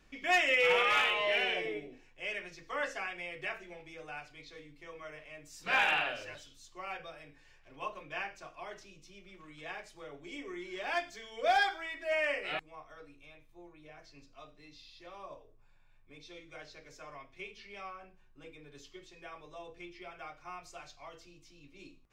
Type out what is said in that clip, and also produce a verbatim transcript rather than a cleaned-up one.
Big! Right. And if it's your first time here, definitely won't be your last. Make sure you kill, murder, and smash, smash that subscribe button. And welcome back to R T T V Reacts, where we react to everything. If you want early and full reactions of this show, make sure you guys check us out on Patreon. Link in the description down below, patreon dot com slash R T T V.